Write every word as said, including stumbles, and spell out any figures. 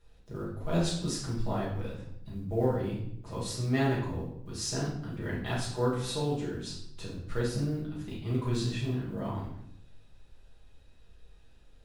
The request was complied with, and Borri, closely manacled, was sent under an escort of soldiers to the prison of the Inquisition in Rome.